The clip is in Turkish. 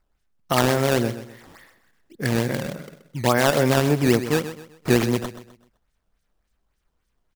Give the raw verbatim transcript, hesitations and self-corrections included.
Aynen öyle. Ee, Bayağı önemli bir yapı. Devlet